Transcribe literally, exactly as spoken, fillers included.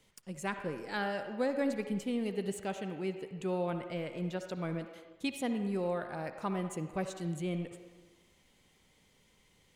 Exactly. Uh, we're going to be continuing the discussion with Dawn uh, in just a moment. Keep sending your uh, comments and questions in.